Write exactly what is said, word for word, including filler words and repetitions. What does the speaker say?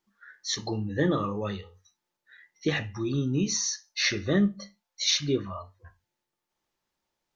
seg umdan ɣer wayeḍ, tiḥebbuyin-is cbant ticlibaḍ.